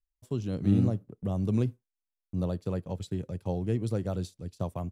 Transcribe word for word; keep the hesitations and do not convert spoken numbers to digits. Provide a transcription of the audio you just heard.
you know what I mean? Mm. Like randomly. And the like to like obviously like Holgate was like at his like Southampton